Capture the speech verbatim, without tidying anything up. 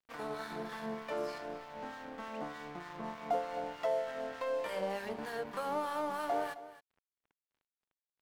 There in the bar.